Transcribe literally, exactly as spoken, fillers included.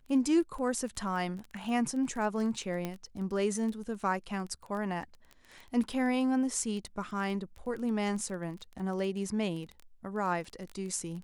In due course of time, a handsome travelling chariot, emblazoned with a viscount's coronet, and carrying on the seat behind a portly manservant and a lady's maid, arrived at Ducie.